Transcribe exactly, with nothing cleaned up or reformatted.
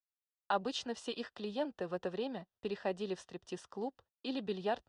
Обычно все их клиенты в это время переходили в стриптиз-клуб или бильярд